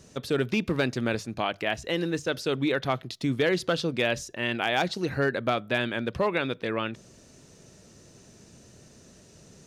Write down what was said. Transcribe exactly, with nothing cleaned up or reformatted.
Episode of the Preventive Medicine Podcast. And in this episode, we are talking to two very special guests, and I actually heard about them and the program that they run.